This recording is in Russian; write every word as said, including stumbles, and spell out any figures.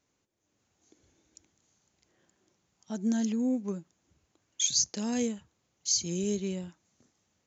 однолюбы шестая серия